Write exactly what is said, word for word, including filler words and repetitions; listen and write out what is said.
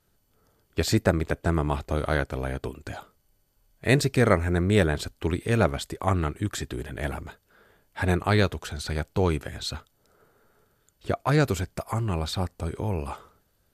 ja sitä, mitä tämä mahtoi ajatella ja tuntea. Ensi kerran hänen mieleensä tuli elävästi Annan yksityinen elämä, hänen ajatuksensa ja toiveensa. Ja ajatus, että Annalla saattoi olla,